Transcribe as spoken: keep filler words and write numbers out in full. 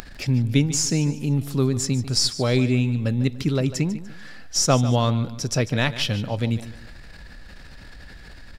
convincing, influencing, persuading, manipulating someone to take an action of anything.